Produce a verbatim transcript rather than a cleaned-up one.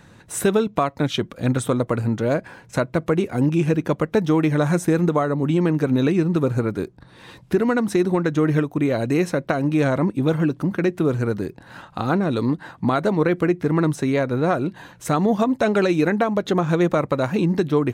Civil partnership என்று சொல்லப்படுகின்ற சட்டப்படி அங்கீகரிக்கப்பட்ட ஜோடிகளாக சேர்ந்து வாழ முடியும் என்கிற நிலை இருந்து வருகிறது. திருமணம் செய்து கொண்ட ஜோடிகளுக்குரிய அதே சட்ட அங்கீகாரம் இவர்களுக்கும் கிடைத்து வருகிறது. ஆனாலும் மத முறைப்படி திருமணம் செய்யாததால் சமூகம் தங்களை இரண்டாம் பட்சமாகவே பார்ப்பதாக இந்த ஜோடி